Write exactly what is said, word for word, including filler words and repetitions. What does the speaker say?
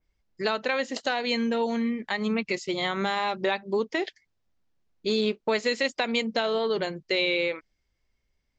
la otra vez estaba viendo un anime que se llama Black Butter y pues ese está ambientado durante